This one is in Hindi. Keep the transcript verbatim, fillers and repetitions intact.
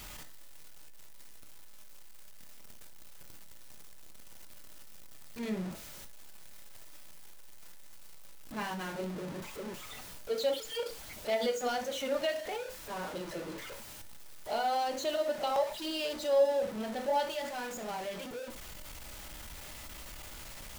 हुँ। हाँ, हाँ, बिल्कुल, बिल्कुल। तो चलिए पहले सवाल से शुरू करते हैं? हाँ, बिल्कुल, बिल्कुल। अ, चलो बताओ कि ये जो मतलब बहुत ही आसान सवाल है, ठीक है?